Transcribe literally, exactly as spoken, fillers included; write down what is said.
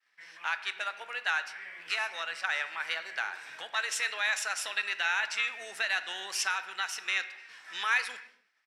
aqui pela comunidade, que agora já é uma realidade. Comparecendo a essa solenidade, o vereador Sávio Nascimento, mais um